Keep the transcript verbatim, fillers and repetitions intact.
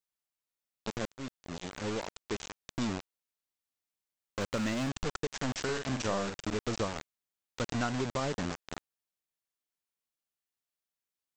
But the man took the trencher and jar to the bazaar, but none would buy them.